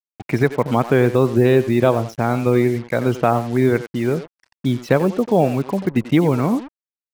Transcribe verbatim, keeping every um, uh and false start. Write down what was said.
que ese formato de dos D, de ir avanzando, ir brincando, estaba muy divertido. Y se ha vuelto como muy competitivo, ¿no?